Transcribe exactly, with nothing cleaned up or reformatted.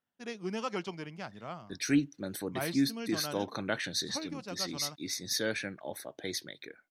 은혜가 결정되는 게 아니라 The treatment for diffuse distal conduction system disease is insertion of a pacemaker.